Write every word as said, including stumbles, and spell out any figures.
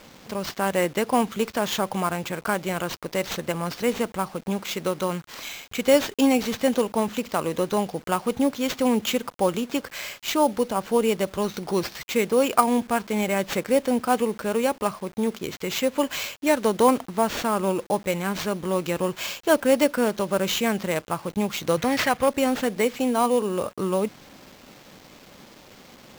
într-o stare de conflict, așa cum ar încerca din răsputeri să demonstreze Plahotniuc și Dodon. Citez, inexistentul conflict al lui Dodon cu Plahotniuc este un circ politic și o butaforie de prost gust. Cei doi au un parteneriat secret în cadrul căruia Plahotniuc este șeful, iar Dodon vasalul, openează bloggerul. El crede că tovărășia între Plahotniuc și Dodon se apropie însă de finalul logic